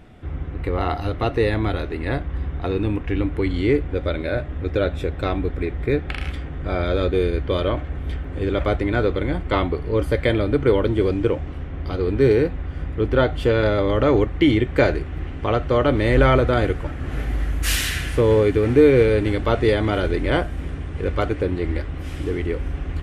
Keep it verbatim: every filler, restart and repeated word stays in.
ஓகேவா? அதை பார்த்து ஏமாறாதீங்க, அது வந்து முற்றிலும் பொய். இதை பாருங்கள், ருத்ராட்ச காம்பு இப்படி இருக்குது, அதாவது துவாரம். இதில் பார்த்தீங்கன்னா அதை பாருங்கள், காம்பு ஒரு செகண்டில் வந்து இப்படி உடஞ்சி வந்துடும். அது வந்து ருத்ராட்சோட ஒட்டி இருக்காது, பழத்தோட மேலால் தான் இருக்கும். ஸோ இது வந்து நீங்கள் பார்த்து ஏமாறாதீங்க, இதை பார்த்து தெரிஞ்சுங்க இந்த வீடியோ.